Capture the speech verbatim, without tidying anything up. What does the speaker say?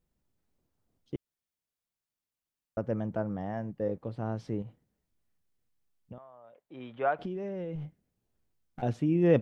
Trate mentalmente, cosas así. No, y yo aquí de, así de